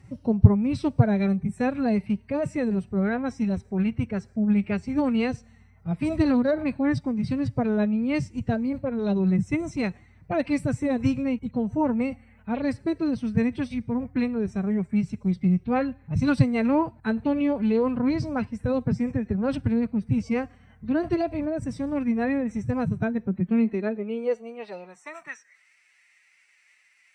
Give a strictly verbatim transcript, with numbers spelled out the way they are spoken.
compromiso para garantizar la eficacia de los programas y las políticas públicas idóneas a fin de lograr mejores condiciones para la niñez y también para la adolescencia, para que ésta sea digna y conforme al respeto de sus derechos y por un pleno desarrollo físico y espiritual. Así lo señaló Antonio León Ruiz, magistrado presidente del Tribunal Superior de Justicia, durante la primera sesión ordinaria del Sistema Estatal de Protección Integral de Niñas, Niños y Adolescentes.